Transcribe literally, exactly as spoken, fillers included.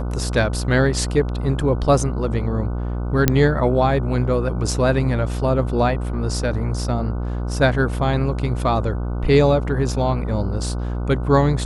the steps, Mary skipped into a pleasant living room, where near a wide window that was letting in a flood of light from the setting sun sat her fine-looking father, pale after his long illness, but growing